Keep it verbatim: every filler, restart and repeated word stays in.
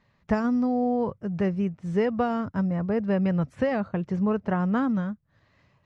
איתנו דוד זבה, המעבד והמנצח על תזמורת רעננה,